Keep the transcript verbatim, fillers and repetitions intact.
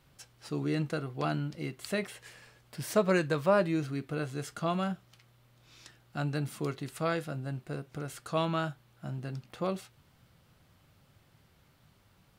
So we enter one eighty-six. To separate the values, we press this comma, and then forty-five, and then press comma, and then twelve.